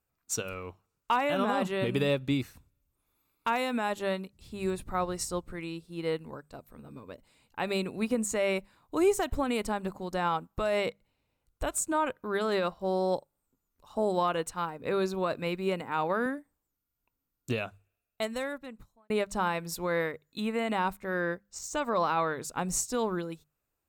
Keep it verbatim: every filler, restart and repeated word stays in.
So I, I imagine don't know. Maybe they have beef. I imagine he was probably still pretty heated and worked up from the moment. I mean, we can say, well, he's had plenty of time to cool down, but that's not really a whole whole lot of time. It was what, maybe an hour? Yeah. And there have been plenty of times where even after several hours, I'm still really